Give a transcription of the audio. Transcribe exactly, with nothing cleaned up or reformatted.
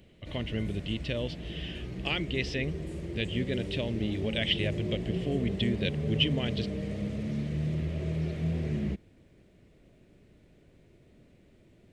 I can't remember the details. I'm guessing that you're going to tell me what actually happened, but before we do that, would you mind just...